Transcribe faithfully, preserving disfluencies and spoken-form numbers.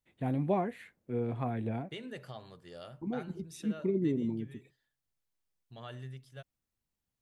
Yani var e, hala Benim de kalmadı ya. ama Ben iletişim mesela kuramıyorum dediğin gibi artık. mahalledekiler